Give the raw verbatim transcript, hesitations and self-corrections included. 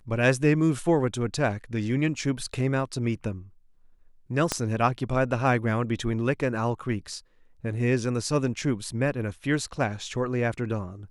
But as they moved forward to attack, the Union troops came out to meet them. Nelson had occupied the high ground between Lick and Owl Creeks, and his and the Southern troops met in a fierce clash shortly after dawn.